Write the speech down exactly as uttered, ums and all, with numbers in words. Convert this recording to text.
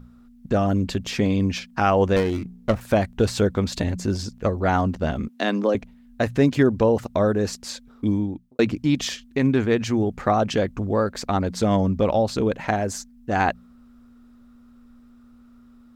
done to change how they affect the circumstances around them. And like, I think you're both artists who, like, each individual project works on its own, but also it has that